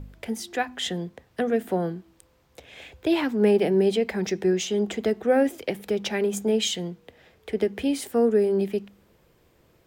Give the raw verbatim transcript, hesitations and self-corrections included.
construction, and reform. They have made a major contribution to the growth of the Chinese nation, to the peaceful reunification